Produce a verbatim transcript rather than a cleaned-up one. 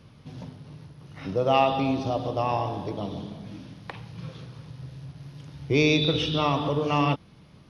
ददाति सपदान्तिकम्। हे कृष्णा करुणा